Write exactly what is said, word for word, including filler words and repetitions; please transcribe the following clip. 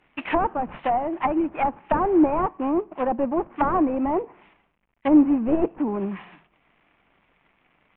die Körperstellen eigentlich erst dann merken oder bewusst wahrnehmen, wenn sie wehtun.